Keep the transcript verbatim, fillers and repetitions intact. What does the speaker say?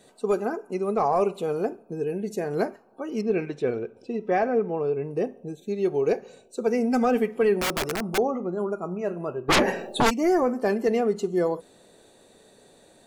So பார்த்தீங்கன்னா இது வந்து ஆறு சேனலு, இது ரெண்டு சேனலு, இப்போ இது ரெண்டு சேனல். ஸோ இது பேரல் மோடு ரெண்டு, இது ஸ்டீரியோ போர்டு. ஸோ பார்த்தீங்கன்னா இந்த மாதிரி ஃபிட் பண்ணியிருக்கும்போது பார்த்தீங்கன்னா போர்டு பார்த்தீங்கன்னா உள்ள கம்மியாக இருக்க மாதிரி இருக்குது. ஸோ இதே வந்து தனித்தனியாக வச்சு